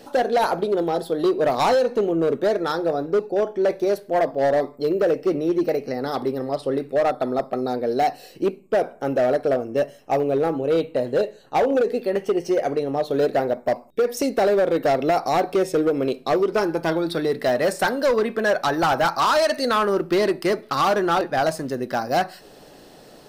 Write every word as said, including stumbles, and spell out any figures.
தரல அப்படிங்கிற மாதிரி சொல்லி ஒரு ஆயிரத்தி முந்நூறு பேர் நாங்க வந்து கோர்ட்ல கேஸ் போட போறோம், எங்களுக்கு நீதி கிடைக்கலனா அப்படிங்கிற மாதிரி சொல்லி போராட்டம்லாம் பண்ணாங்கல்ல. இப்ப அந்த வழக்குல வந்து அவங்க எல்லாம் முறையிட்டது அவங்களுக்கு கிடைச்சிருச்சு அப்படிங்கிற மாதிரி சொல்லியிருக்காங்க. பெப்சி தலைவர் இருக்காருல ஆர் கே செல்வமணி, அவர் தான் இந்த தகவல் சொல்லியிருக்காரு. சங்க உறுப்பினர் அல்லாத ஆயிரத்தி நானூறு பேருக்கு ஆறு நாள் வேலை செஞ்சதுக்காக